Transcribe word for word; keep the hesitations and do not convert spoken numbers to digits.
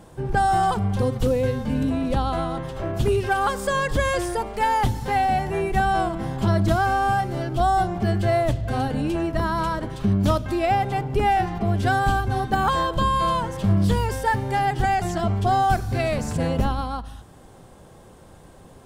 Todo el día mi raza reza que pedirá allá en el monte de caridad. No tiene tiempo, ya no da más, reza que reza porque será.